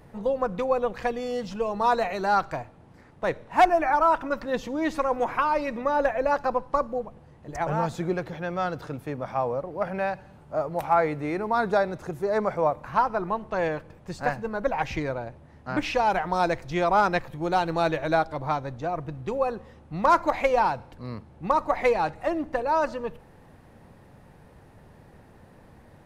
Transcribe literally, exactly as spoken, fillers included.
منظومة دول الخليج لو ما له علاقة. طيب هل العراق مثل سويسرا محايد ما له علاقة بالطب؟ وب... العراق الناس يقول لك احنا ما ندخل في محاور واحنا محايدين وما جاي ندخل في اي محور. هذا المنطق تستخدمه أه. بالعشيرة أه. بالشارع مالك جيرانك تقول انا ما لي علاقة بهذا الجار. بالدول ماكو حياد م. ماكو حياد، انت لازم